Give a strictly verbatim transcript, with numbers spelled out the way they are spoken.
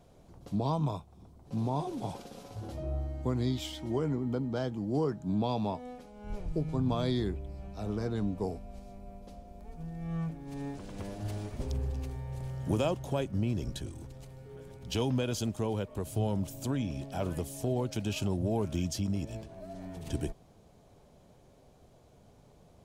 Mama, mama. When he, when that word, mama, opened my ears, I let him go. Without quite meaning to, Joe Medicine Crow had performed three out of the four traditional war deeds he needed to be